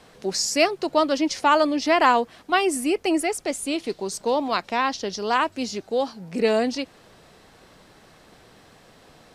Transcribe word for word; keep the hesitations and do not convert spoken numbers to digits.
por cento quando a gente fala no geral, mas itens específicos como a caixa de lápis de cor grande